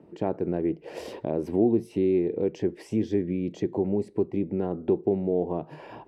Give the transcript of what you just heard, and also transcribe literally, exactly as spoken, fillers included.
кричати навіть з вулиці, чи всі живі, чи комусь потрібна допомога.